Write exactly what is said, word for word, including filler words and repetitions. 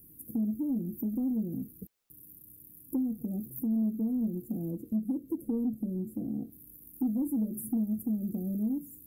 At home, a veteran, Doc left Farmer Brown in charge and hit the campaign trail. He visited small-town diners,